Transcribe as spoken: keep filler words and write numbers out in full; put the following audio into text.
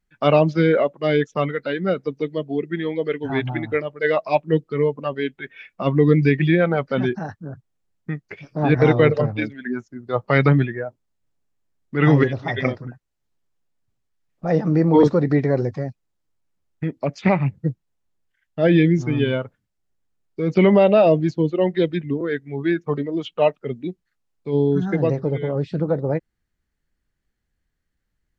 आराम से अपना एक साल का टाइम है, तब तक मैं बोर भी नहीं होऊंगा, मेरे को हाँ वेट भी नहीं हाँ। करना पड़ेगा। आप लोग करो अपना वेट, आप लोगों ने देख लिया ना पहले। हाँ ये हाँ, मेरे को वो तो है भाई। एडवांटेज मिल गया, इस चीज का फायदा मिल गया, मेरे को हाँ ये तो वेट नहीं फायदा है करना पड़ेगा। तुम्हें। भाई, हम भी मूवीज तो को रिपीट कर लेते हैं। अच्छा, हाँ ये भी सही है हम्म। यार। तो चलो मैं ना अभी सोच रहा हूँ कि अभी लो एक मूवी थोड़ी मतलब स्टार्ट कर दूँ, तो उसके हाँ बाद देखो फिर। देखो, अभी शुरू कर दो भाई।